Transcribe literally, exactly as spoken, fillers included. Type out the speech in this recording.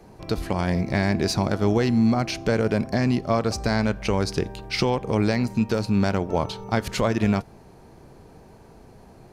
The flying end is however way much better than any other standard joystick. Short or lengthened doesn't matter what. I've tried it enough.